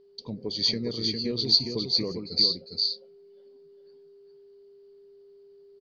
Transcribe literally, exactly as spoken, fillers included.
Composiciones religiosas y folclóricas.